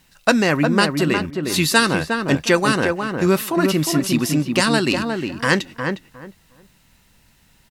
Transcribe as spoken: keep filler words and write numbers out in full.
A Mary, a Mary Magdalene, Magdalene Susanna, Susanna and, Joanna, and Joanna, who have followed, who have him, followed since him since he was in Galilee, Galilee and, and